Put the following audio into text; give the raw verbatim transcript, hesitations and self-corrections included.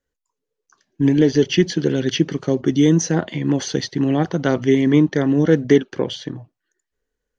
Nell'esercizio della reciproca obbedienza è mossa e stimolata da veemente amore del prossimo.